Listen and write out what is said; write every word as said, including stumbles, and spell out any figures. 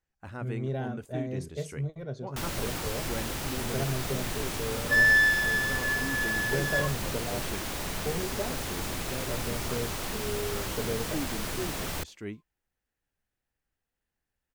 are having Mira, on the food es, industry. Es muy gracioso. What happens when the food industry